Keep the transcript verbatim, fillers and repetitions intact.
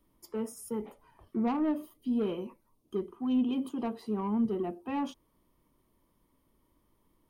Cette espèce s'est raréfiée depuis l'introduction de la pêche.